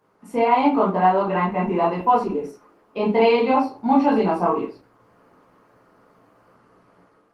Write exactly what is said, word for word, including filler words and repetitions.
se ha encontrado gran cantidad de fósiles, entre ellos muchos dinosaurios.